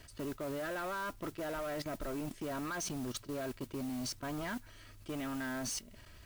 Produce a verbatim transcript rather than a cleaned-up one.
histórico de Álava, porque Álava es la provincia más industrial que tiene España, tiene unas